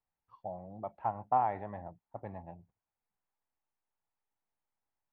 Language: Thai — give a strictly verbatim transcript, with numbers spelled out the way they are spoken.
ของแบบทางใต้ใช่ไหมครับถ้าเป็นอย่างนั้น